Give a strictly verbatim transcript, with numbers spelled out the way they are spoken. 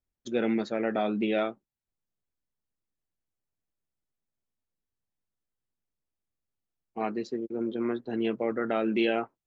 गरम मसाला डाल दिया। आधे से भी कम चम्मच धनिया पाउडर डाल दिया।